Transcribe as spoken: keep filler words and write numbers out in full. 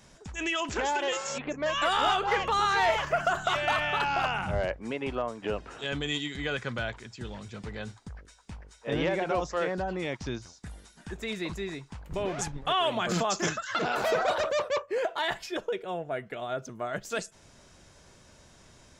In the Old Got Testament. It. You can make it. Oh, goodbye! Yeah! Alright, mini long jump. Yeah, mini, you, you gotta come back. It's your long jump again. And yeah, you, you gotta go stand on the X's. It's easy, it's easy. Boom. Oh my fucking. I actually like, oh my god, that's embarrassing.